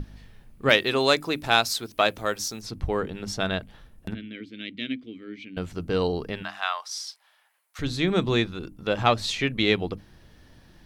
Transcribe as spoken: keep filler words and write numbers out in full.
Right. It'll likely pass with bipartisan support in the Senate, and then there's an identical version of the bill in the House. Presumably, the, the House should be able to